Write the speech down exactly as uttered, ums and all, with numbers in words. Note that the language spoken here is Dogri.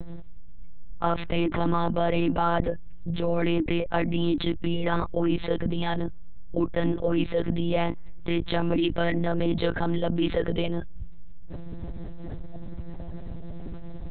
हफ्ते थमां बरे बाद जोड़े ते हड्डियें च पीड़ां होई सकदियां न, उठन होई सकदी है ते चमड़ी पर नमें जखम लब्भी सकदे न।